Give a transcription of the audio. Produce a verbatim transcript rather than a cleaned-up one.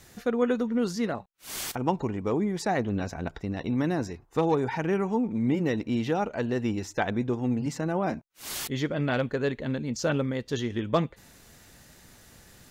فالولد ابن الزنا. البنك الربوي يساعد الناس على اقتناء المنازل، فهو يحررهم من الإيجار الذي يستعبدهم لسنوات. يجب أن نعلم كذلك أن الإنسان لما يتجه للبنك